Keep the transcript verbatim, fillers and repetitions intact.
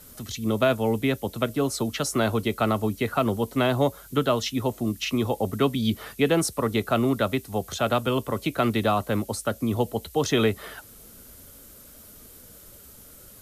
V říjnové volbě potvrdil současného děkana Vojtěcha Novotného do dalšího funkčního období. Jeden z proděkanů, David Vopřada, byl protikandidátem, ostatního podpořili.